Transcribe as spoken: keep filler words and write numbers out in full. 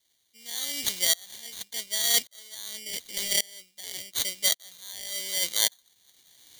Nongda has developed along the northern banks of the Ohio River.